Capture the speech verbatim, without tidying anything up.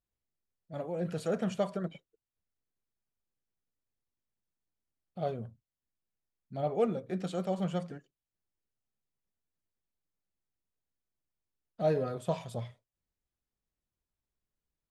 انا بقول انت ساعتها مش هتعرف تعمل حاجة. ايوه، ما انا بقول لك انت ساعتها اصلا مش هتعرف تعمل. ايوه ايوه، صح صح.